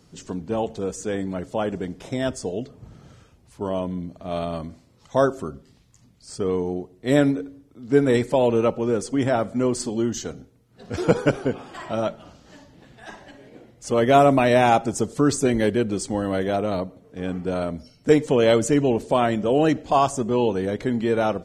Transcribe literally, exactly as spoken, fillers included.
It was from Delta saying my flight had been canceled from um, Hartford. So, and then they followed it up with this: we have no solution. uh, so I got on my app. That's the first thing I did this morning when I got up. And um, thankfully, I was able to find the only possibility. I couldn't get out of